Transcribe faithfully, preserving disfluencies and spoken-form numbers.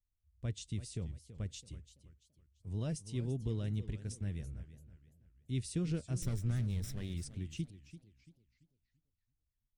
почти всем, почти. Власть его была неприкосновенна. И все же осознание своей исключительности